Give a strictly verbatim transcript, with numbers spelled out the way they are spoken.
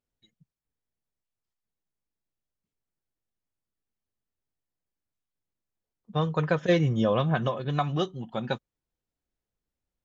Vâng, quán cà phê thì nhiều lắm, Hà Nội cứ năm bước một quán cà phê.